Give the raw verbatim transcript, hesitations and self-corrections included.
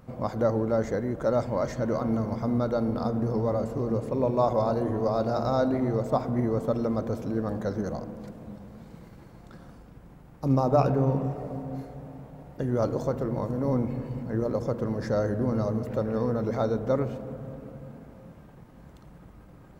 وحده لا شريك له وأشهد أن محمدا عبده ورسوله صلى الله عليه وعلى آله وصحبه وسلم تسليما كثيرا. أما بعد، أيها الأخوة المؤمنون، أيها الأخوة المشاهدون والمستمعون لهذا الدرس،